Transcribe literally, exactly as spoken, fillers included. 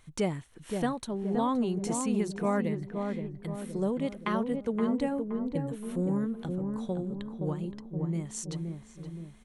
Death felt a longing to see his garden and floated out at the window in the form of a cold white mist.